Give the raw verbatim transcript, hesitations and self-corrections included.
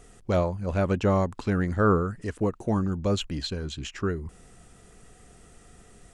Well, he'll have a job clearing her if what Coroner Busby says is true.